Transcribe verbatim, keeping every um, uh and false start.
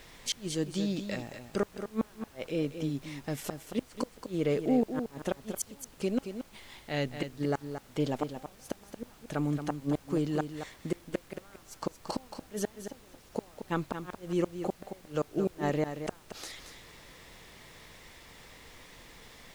deciso di eh, programmare e di eh, far riscoprire una tradizione che non è eh, della, della Valle Tramontana, quella del Bergamasco, con presenza della campagna di Roccomello, una realtà